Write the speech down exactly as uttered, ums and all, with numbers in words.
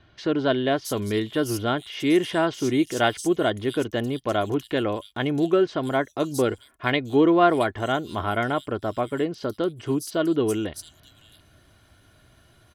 लागसार जाल्ल्या सम्मेलच्या झुजांत शेर शाह सूरीक राजपूत राज्यकर्त्यांनी पराभूत केलो आनी मुघल सम्राट अकबर हाणें गोरवार वाठारांत महाराणा प्रतापाकडेन सतत झूज चालू दवरलें.